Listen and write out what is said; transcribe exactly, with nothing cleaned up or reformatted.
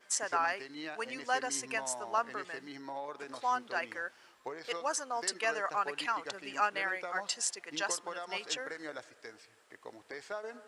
said I, when you led us against the lumberman, the Klondiker, it wasn't altogether on account of the unerring artistic adjustment of nature.